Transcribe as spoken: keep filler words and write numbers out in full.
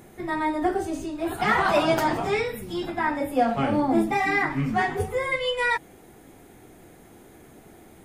名前のどこ出身ですかっていうのを一人ずつ聞いてたんですよ。はい、そしたら、まあ、普通みんな